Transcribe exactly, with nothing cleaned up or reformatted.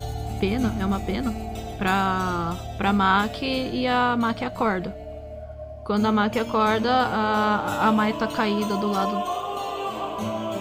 pena, é uma pena, pra, pra Maki e a Maki acorda. Quando a Maki acorda, a, a Mai tá caída do lado